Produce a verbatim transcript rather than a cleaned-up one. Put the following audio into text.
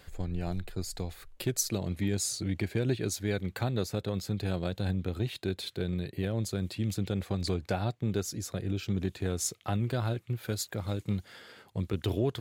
von Jan-Christoph Kitzler. Und wie es, wie gefährlich es werden kann, das hat er uns hinterher weiterhin berichtet, denn er und sein Team sind dann von Soldaten des israelischen Militärs angehalten, festgehalten und bedroht